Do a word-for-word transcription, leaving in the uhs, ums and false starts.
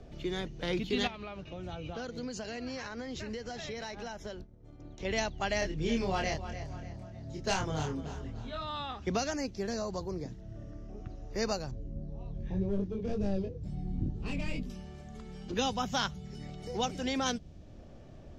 प्यायची नाही. तर तुम्ही सगळ्यांनी आनंद शिंदेचा शेर ऐकला असेल, खेड्या पाड्यात भीम वाड्यात जिथं आम्हाला आणून टाकले. हे बघा नाही खेडेगाव बघून घ्या, हे बघा ग बसा वरतून मान